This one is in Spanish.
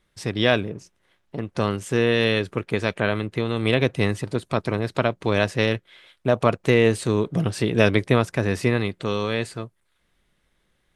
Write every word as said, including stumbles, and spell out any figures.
cereales. Entonces, porque o sea, claramente uno mira que tienen ciertos patrones para poder hacer la parte de su, bueno, sí, de las víctimas que asesinan y todo eso.